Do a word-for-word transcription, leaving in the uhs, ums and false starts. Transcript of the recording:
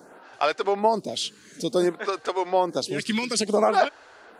Ale to był montaż. To, to, nie, to, to był montaż. Jaki montaż, jak to nazwę?